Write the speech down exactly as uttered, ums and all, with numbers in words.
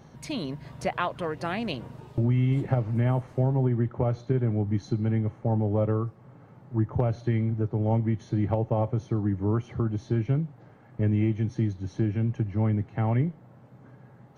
to outdoor dining. We have now formally requested and will be submitting a formal letter requesting that the Long Beach City Health Officer reverse her decision and the agency's decision to join the county.